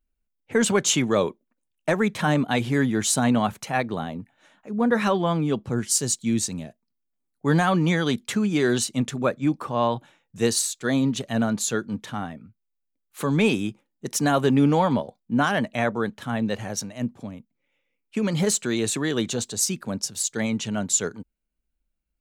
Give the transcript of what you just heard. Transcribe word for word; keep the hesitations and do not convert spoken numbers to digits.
Here's what she wrote. Every time I hear your sign-off tagline, I wonder how long you'll persist using it. We're now nearly two years into what you call this strange and uncertain time. For me, it's now the new normal, not an aberrant time that has an endpoint. Human history is really just a sequence of strange and uncertain